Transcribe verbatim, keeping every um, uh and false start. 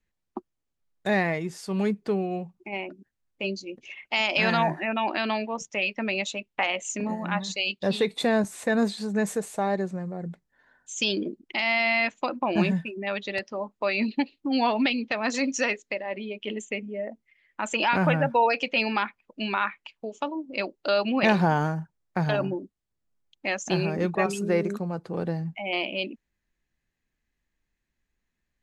É, isso muito. É, entendi. É, eu não, É, eu não, eu não gostei também, achei péssimo. é. Achei Eu achei que que tinha cenas desnecessárias, né, Bárbara? sim, é, foi bom, enfim, né? O diretor foi um homem, então a gente já esperaria que ele seria assim. A coisa Aham, boa é que tem o Mark, o Mark Ruffalo, eu amo ele, aham, aham, amo. É aham. assim, Eu pra gosto dele mim, como ator, é. é, ele